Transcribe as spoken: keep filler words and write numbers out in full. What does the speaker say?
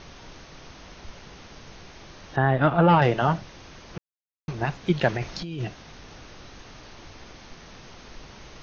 ใช่เอออร่อยเนาะนะกินกับแม็กกี้เนี่ย